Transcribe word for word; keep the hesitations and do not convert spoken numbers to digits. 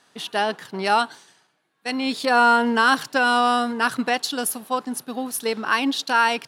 bestärken. Ja? Wenn ich äh, nach, der, nach dem Bachelor sofort ins Berufsleben einsteige,